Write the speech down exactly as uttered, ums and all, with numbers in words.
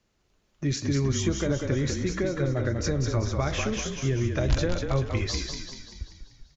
Distribució característica de magatzems als baixos i habitatge al pis.